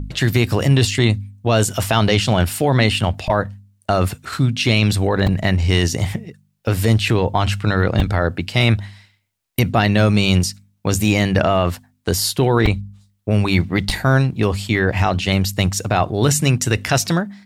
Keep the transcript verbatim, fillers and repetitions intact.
electric vehicle industry was a foundational and formational part of who James Worden and his eventual entrepreneurial empire became. It by no means was the end of the story. When we return, you'll hear how James thinks about listening to the customer